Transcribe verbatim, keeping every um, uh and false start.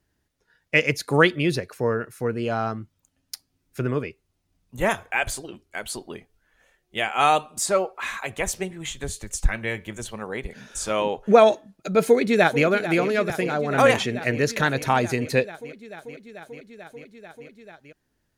It's great music for for the um for the movie. Yeah, absolutely, absolutely. Yeah. Um. So I guess maybe we should just. It's time to give this one a rating. So well, before we do that, the other the only other thing I want to mention, and this kind of ties into.